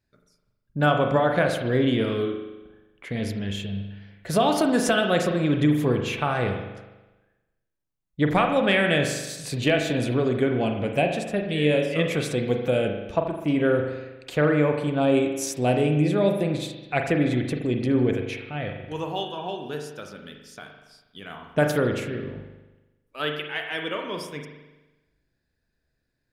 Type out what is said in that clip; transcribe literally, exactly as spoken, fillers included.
No, but broadcast radio transmission. Because all of a sudden this sounded like something you would do for a child. Your Pablo Marinus suggestion is a really good one, but that just hit me uh, interesting with the puppet theater, karaoke night, sledding. These are all things, activities you would typically do with a child. Well, the whole the whole list doesn't make sense, you know? That's very true. Like, I, I would almost think